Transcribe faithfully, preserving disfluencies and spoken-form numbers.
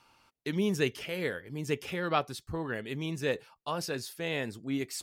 it means they care. It means they care about this program. It means that us as fans, we expect